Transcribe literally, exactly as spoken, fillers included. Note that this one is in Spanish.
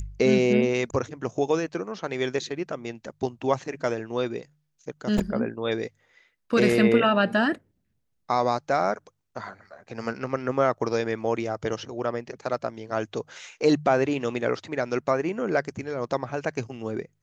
Eh, por ejemplo, Juego de Tronos a nivel de serie también te puntúa cerca del nueve, cerca, Ujú, cerca ujú. del nueve. Por ejemplo, Eh, Avatar. Avatar, ah, no, que no me, no me- no me acuerdo de memoria, pero seguramente estará también alto. El Padrino, mira, lo estoy mirando. El Padrino es la que tiene la nota más alta, que es un nueve.